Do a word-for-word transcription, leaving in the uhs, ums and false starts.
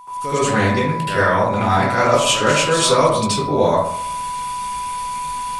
Coach Rankin, Carol, and I got up, stretched ourselves, and took a walk.